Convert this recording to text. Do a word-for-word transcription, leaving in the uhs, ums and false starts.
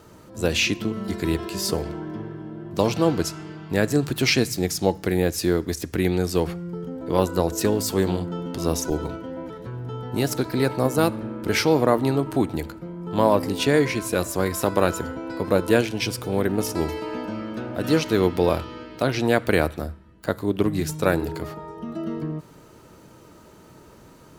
защиту и крепкий сон. Должно быть, ни один путешественник смог принять ее гостеприимный зов и воздал телу своему по заслугам. Несколько лет назад пришел в равнину путник, мало отличающийся от своих собратьев по бродяжническому ремеслу. Одежда его была так же неопрятна, как и у других странников.